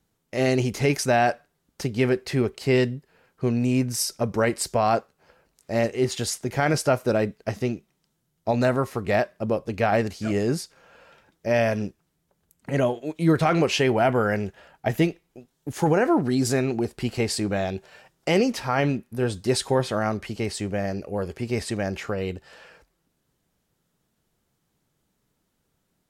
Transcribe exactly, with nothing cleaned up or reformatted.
and he takes that to give it to a kid who needs a bright spot. And it's just the kind of stuff that I, I think I'll never forget about the guy that he yep. is. And, you know, you were talking about Shea Weber, and I think for whatever reason with P K Subban, anytime there's discourse around P K Subban or the P K Subban trade,